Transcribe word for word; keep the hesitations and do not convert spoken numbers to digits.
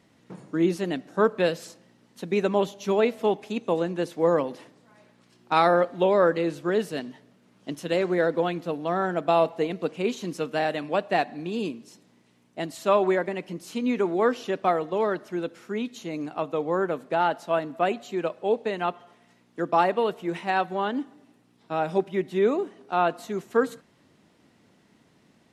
reason and purpose to be the most joyful people in this world. Our Lord is risen, and today we are going to learn about the implications of that and what that means. And so we are going to continue to worship our Lord through the preaching of the Word of God. So I invite you to open up your Bible if you have one. I uh, hope you do. Uh, to First